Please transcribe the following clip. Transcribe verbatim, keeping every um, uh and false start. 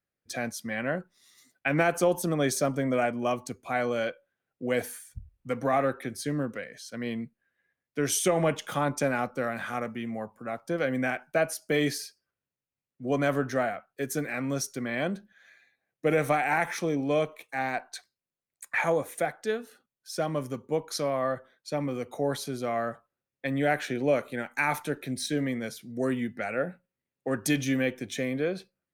intense manner. And that's ultimately something that I'd love to pilot with the broader consumer base. I mean, there's so much content out there on how to be more productive. I mean, that that space will never dry up. It's an endless demand. But if I actually look at how effective some of the books are, some of the courses are, and you actually look, you know, after consuming this, were you better? Or did you make the changes?